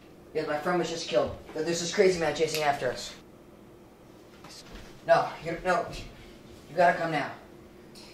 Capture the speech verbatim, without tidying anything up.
Yeah, my friend was just killed. There's this crazy man chasing after us. No, you, no, you gotta come now.